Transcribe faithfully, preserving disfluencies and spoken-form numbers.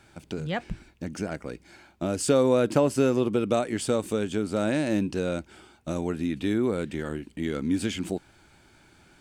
Have to, yep. Exactly. Uh, so uh, tell us a little bit about yourself, uh, Josiah, and uh, uh, what do you do? Uh, do you, are you a musician full?